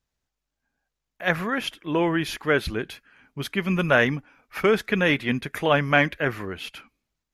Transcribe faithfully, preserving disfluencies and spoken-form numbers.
Everest Laurie Skreslet was given the name "first Canadian to climb Mount Everest".